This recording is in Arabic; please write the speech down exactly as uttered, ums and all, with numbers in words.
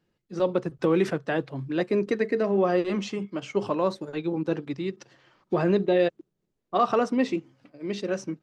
يظبط التوليفة بتاعتهم، لكن كده كده هو هيمشي، مشوه خلاص وهيجيبوا مدرب جديد وهنبدأ. اه خلاص مشي، مشي رسمي.